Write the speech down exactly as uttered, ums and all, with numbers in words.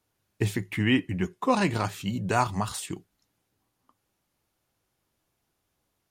effectuer une chorégraphie d'arts martiaux.